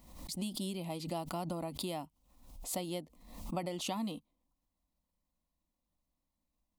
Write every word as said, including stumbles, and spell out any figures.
نزدیکی رہائش گاہ کا دورہ کیا۔ سید وڈل شاہ نے